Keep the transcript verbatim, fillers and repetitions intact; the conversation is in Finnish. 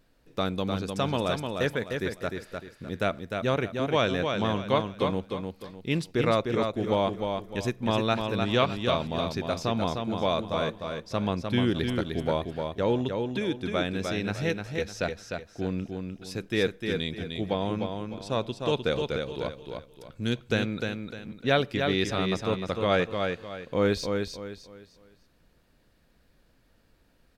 Tai tuommoisesta samanlaista efektistä, efektistä mitä, mitä Jari kuvaili, että mä oon kattonut inspiraatiokuvaa ja sit mä oon lähtenyt jahtaamaan sitä samaa kuvaa tai saman tyylistä kuvaa ja ollut tyytyväinen siinä hetkessä, kun se tietty kuva on saatu toteutettua. Nytten jälkiviisaana totta kai ois